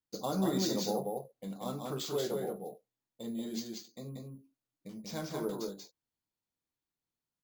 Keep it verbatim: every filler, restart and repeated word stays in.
unreasonable and unpersuadable, and used in intemperate